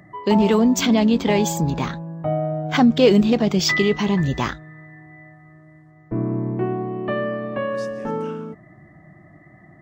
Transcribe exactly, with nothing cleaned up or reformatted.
은혜로운 찬양이 들어 있습니다. 함께 은혜 받으시길 바랍니다.